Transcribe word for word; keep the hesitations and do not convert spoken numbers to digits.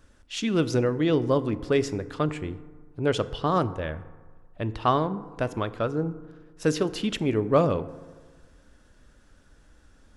She lives in a real lovely place in the country, and there's a pond there. And Tom, that's my cousin, says he'll teach me to row.